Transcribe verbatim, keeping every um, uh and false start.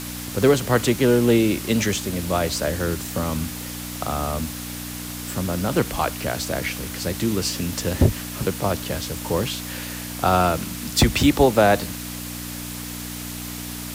But there was a particularly interesting advice I heard from um, from another podcast, actually, because I do listen to other podcasts, of course, um, to people that